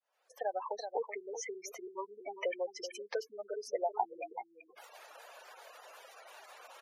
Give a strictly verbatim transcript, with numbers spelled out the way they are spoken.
trabajos útiles se distribuyen entre los distintos miembros de la familia.